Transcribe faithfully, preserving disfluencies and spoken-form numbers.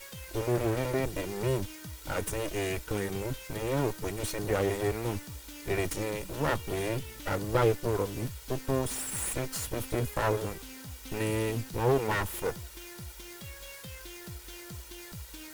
olórí orílẹ̀-èdè míì àti èèkàn ìlú ni yóò péjú síbi ayẹyẹ náà. Ìrètí wà pé àgbá epo rọ̀bì tó tó six fifty thousand ni wọ́n ó máa fọ̀